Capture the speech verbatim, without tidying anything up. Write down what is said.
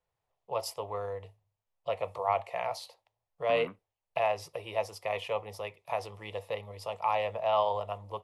what's the word, like a broadcast, right? Mm-hmm. As he has this guy show up and he's like, has him read a thing where he's like, I am L and I'm look